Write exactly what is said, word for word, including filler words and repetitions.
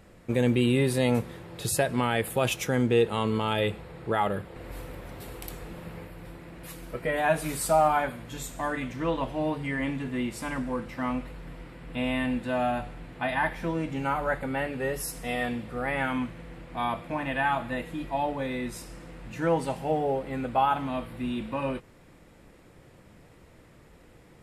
I'm going to be using to set my flush trim bit on my router. Okay, as you saw, I've just already drilled a hole here into the centerboard trunk, and uh, I actually do not recommend this, and Graham uh, pointed out that he always drills a hole in the bottom of the boat